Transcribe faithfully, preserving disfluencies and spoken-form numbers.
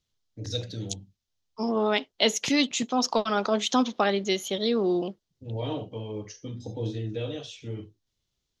Exactement. Ouais, ouais. Est-ce que tu penses qu'on a encore du temps pour parler des séries ou... Ouais, on peut- tu peux me proposer une dernière si tu veux.